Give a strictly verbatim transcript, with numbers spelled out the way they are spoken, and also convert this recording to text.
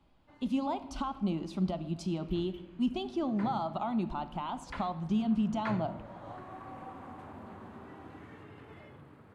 If you like top news from W T O P, we think you'll love our new podcast called the D M V Download.